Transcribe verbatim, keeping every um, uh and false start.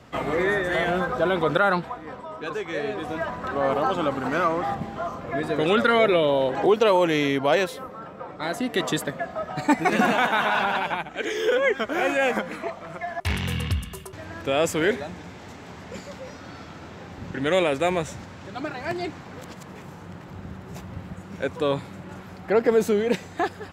¿Ya lo encontraron? Fíjate que lo agarramos en la primera voz. ¿Con Ultra Ball o...? Ultra Ball y Bayas. Ah, sí, qué chiste. Gracias. ¿Te vas a subir? Primero las damas. Que no me regañen. Esto. Creo que me subiré.